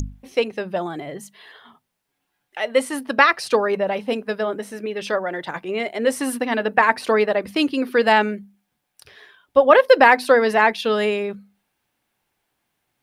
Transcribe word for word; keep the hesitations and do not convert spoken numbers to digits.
think the villain is. Uh, this is the backstory that I think the villain, this is me, the showrunner talking, and this is the kind of the backstory that I'm thinking for them. But what if the backstory was actually